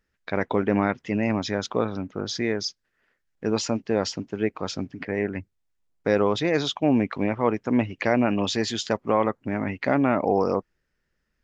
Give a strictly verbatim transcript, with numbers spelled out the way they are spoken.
Caracol de mar tiene demasiadas cosas, entonces sí, es, es bastante, bastante rico, bastante increíble. Pero sí, eso es como mi comida favorita mexicana. No sé si usted ha probado la comida mexicana o de otra.